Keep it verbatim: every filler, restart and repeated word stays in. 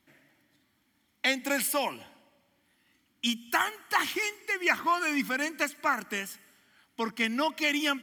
entre el sol. Y tanta gente viajó de diferentes partes porque no querían